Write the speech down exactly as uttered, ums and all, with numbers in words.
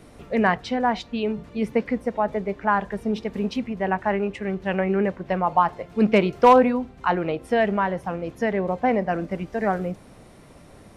În același timp, este cât se poate de clar că sunt niște principii de la care niciunul dintre noi nu ne putem abate. Un teritoriu al unei țări, mai ales al unei țări europene, dar un teritoriu al unei